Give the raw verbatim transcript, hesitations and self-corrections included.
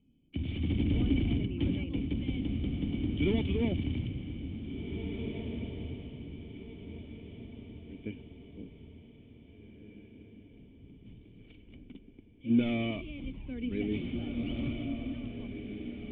enemy remaining. To the wall, to the wall. Right there. Oh. No. Really?